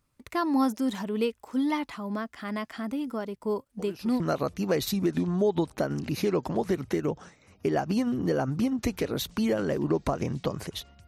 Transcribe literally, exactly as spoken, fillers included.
मजदुरहरूले खुल्ला ठाउँमा खाना खाँदै गरेको देख्नु Su narrativa exhibe de un modo tan ligero como certero el ambiente que respira la Europa de entonces.